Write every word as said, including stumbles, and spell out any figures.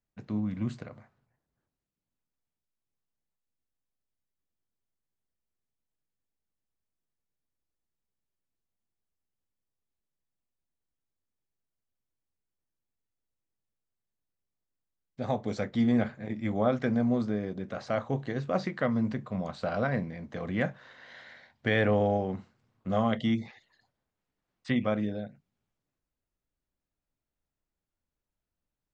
Tú ilústrame. No, pues aquí, mira, eh, igual tenemos de, de tasajo, que es básicamente como asada en, en teoría, pero no, aquí sí, variedad.